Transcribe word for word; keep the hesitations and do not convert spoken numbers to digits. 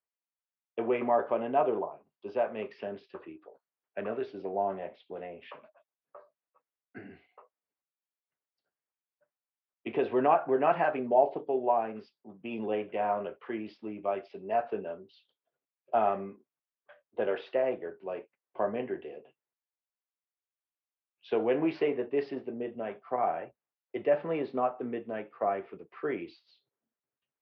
a waymark on another line. Does that make sense to people? I know this is a long explanation. Because we're not we're not having multiple lines being laid down of priests, Levites, and Nethinims um, that are staggered like Parminder did. So when we say that this is the midnight cry, it definitely is not the midnight cry for the priests.